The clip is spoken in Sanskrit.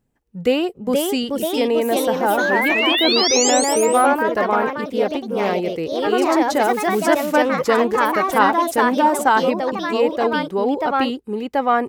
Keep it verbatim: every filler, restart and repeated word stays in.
दे बुस्सी इत्यनेन सह वैयक्तिकरूपेण सेवां कृतवान् इति अपि ज्ञायते, एवं च मुज़ऴ्ऴर् जङ्ग् तथा चन्दा साहिब् इत्येतौ द्वौ अपि मिलितवान्